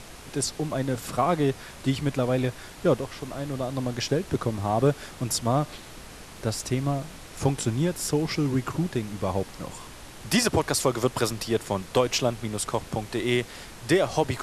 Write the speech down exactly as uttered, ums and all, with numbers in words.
es um eine Frage, die ich mittlerweile ja doch schon ein oder andere Mal gestellt bekommen habe. Und zwar das Thema: Funktioniert Social Recruiting überhaupt noch? Diese Podcast-Folge wird präsentiert von deutschland Bindestrich koch Punkt de, der Hobby